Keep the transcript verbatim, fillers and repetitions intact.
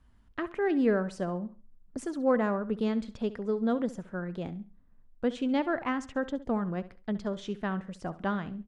After a year or so, Missus Wardour began to take a little notice of her again, but she never asked her to Thornwick until she found herself dying.